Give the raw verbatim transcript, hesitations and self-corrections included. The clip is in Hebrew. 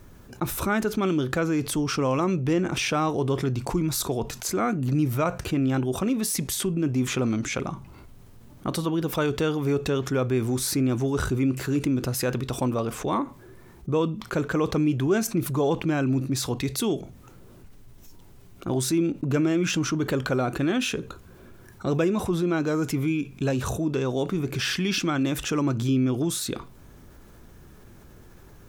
הפכה את עצמה למרכז הייצור של העולם, בין השאר הודות לדיכוי משכורות אצלה, גניבת קניין רוחני וסבסוד נדיב של הממשלה. ארצות הברית הפכה יותר ויותר תלויה ביבוא סיני עבור רכיבים קריטיים בתעשיית הביטחון והרפואה, בעוד כלכלות המידווסט נפגעות מהיעלמות משרות ייצור. הרוסים גם הם השתמשו בכלכלה כנשק. ארבעים אחוז מהגז הטבעי לאיחוד האירופי וכשליש מהנפט שלו מגיעים מרוסיה.